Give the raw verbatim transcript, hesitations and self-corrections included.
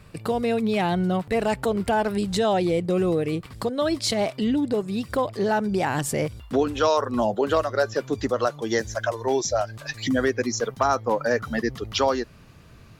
Come ogni anno, per raccontarvi gioie e dolori, con noi c'è Ludovico Lambiase. Buongiorno, buongiorno, grazie a tutti per l'accoglienza calorosa che mi avete riservato, eh, come hai detto, gioie